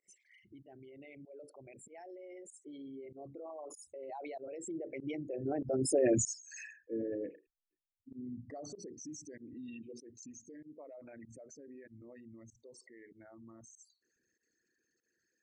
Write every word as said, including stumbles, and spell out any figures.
y también en vuelos comerciales y en otros eh, aviadores independientes, ¿no? Entonces... Eh, casos existen y los existen para analizarse bien, ¿no? Y no estos que nada más